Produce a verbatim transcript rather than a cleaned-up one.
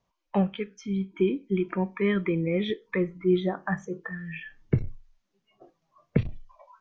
En captivité, les panthères des neiges pèsent déjà à cet âge.